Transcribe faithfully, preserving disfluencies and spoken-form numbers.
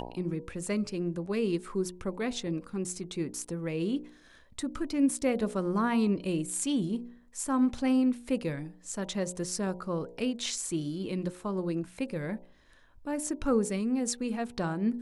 in representing the wave whose progression constitutes the ray, to put instead of a line A C, some plane figure, such as the circle H C in the following figure, by supposing, as we have done,